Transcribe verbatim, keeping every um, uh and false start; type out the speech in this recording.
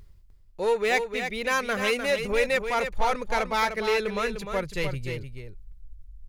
ओ व्यक्ति बिना नहाने धोने परफॉर्म करबाक लेल मंच पर चढ़ि गेल।